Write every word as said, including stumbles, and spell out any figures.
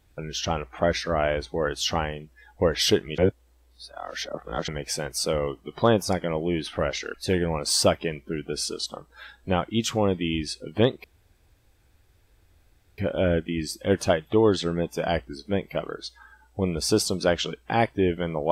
and it's trying to pressurize where it's trying, where it shouldn't be. Sour shower actually makes sense. So the plant's not going to lose pressure. So you're going to want to suck in through this system. Now each one of these vent, uh, these airtight doors are meant to act as vent covers. When the system's actually active and the